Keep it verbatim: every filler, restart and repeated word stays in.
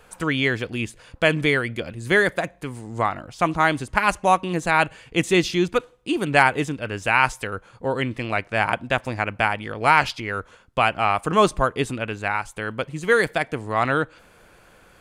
three years at least, been very good. He's a very effective runner. Sometimes his pass blocking has had its issues, but even that isn't a disaster or anything like that. Definitely had a bad year last year, but uh, for the most part isn't a disaster. But he's a very effective runner.